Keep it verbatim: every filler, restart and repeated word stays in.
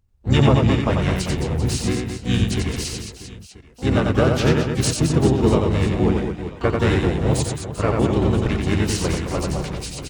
не могли понять его мысли и интересы. Иногда Джек испытывал головные боли, когда его мозг работал на пределе своих возможностей.